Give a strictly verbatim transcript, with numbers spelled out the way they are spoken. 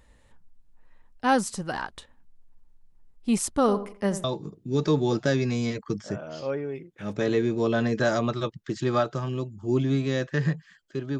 As to that, he spoke as अब वो तो बोलता भी नहीं है खुद से। वही वही हाँ, पहले भी बोला नहीं था, मतलब पिछली बार तो हम लोग भूल भी गए थे फिर भी